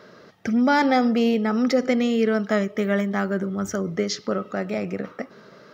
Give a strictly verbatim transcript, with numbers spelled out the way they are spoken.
ತುಂಬ ನಂಬಿ ನಮ್ಮ ಜೊತೆನೇ ಇರುವಂಥ ವ್ಯಕ್ತಿಗಳಿಂದ ಆಗೋದು ಮೋಸ ಉದ್ದೇಶಪೂರ್ವಕವಾಗಿ ಆಗಿರುತ್ತೆ.